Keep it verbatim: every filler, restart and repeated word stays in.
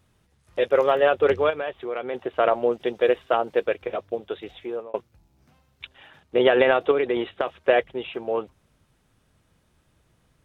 E per un allenatore come me sicuramente sarà molto interessante, perché appunto si sfidano degli allenatori, degli staff tecnici molto